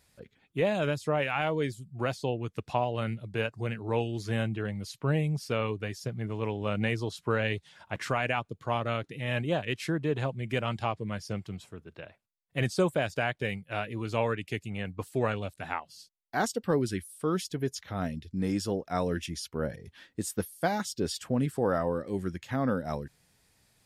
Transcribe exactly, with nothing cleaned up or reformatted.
Like, yeah, that's right. I always wrestle with the pollen a bit when it rolls in during the spring. So they sent me the little uh, nasal spray. I tried out the product, and yeah, it sure did help me get on top of my symptoms for the day. And it's so fast acting, uh, it was already kicking in before I left the house. Astepro is a first-of-its-kind nasal allergy spray. It's the fastest twenty-four hour over-the-counter allergy.